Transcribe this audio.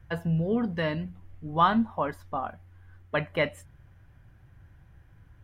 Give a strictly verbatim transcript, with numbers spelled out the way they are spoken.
has more than one horsepower, but gets